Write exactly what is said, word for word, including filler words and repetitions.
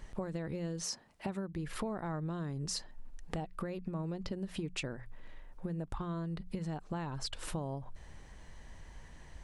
For there is, ever before our minds, that great moment in the future, when the pond is at last full.